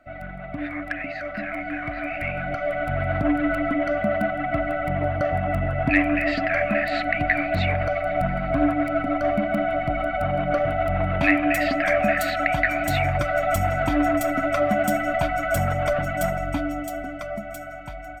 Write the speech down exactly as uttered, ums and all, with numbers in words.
Nameless, timeless becomes you. Nameless, timeless becomes you.